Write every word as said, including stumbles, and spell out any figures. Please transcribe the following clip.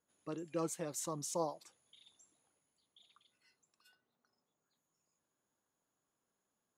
but it does have some salt.